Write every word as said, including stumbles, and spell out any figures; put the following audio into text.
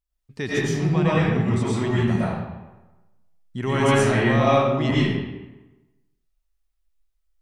때 중반의 모습입니다. 일월 사일과 오일